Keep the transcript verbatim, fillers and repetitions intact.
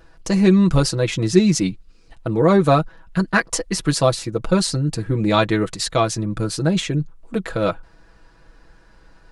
To him, impersonation is easy, and moreover, an actor is precisely the person to whom the idea of disguise and impersonation would occur.